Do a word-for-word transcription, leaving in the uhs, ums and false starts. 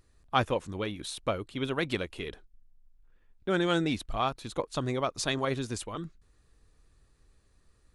I thought from the way you spoke he was a regular kid. Know anyone in these parts who's got something about the same weight as this one?